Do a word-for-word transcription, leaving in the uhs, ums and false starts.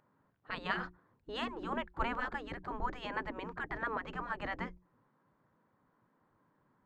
ஐயா, ஏன் யூனிட் குறைவாக இருக்கும்போது எனது மின் கட்டணம் அதிகமாகிறது?